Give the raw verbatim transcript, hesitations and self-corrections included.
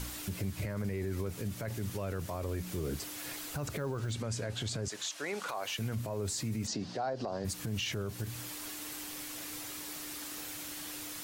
contaminated with infected blood or bodily fluids. Healthcare workers must exercise extreme caution and follow C D C guidelines to ensure protection.